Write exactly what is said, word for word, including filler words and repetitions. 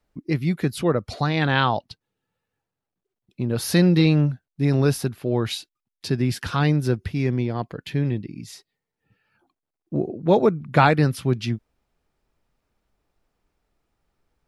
if you could sort of plan out, you know, sending the enlisted force to these kinds of P M E opportunities, what would guidance would you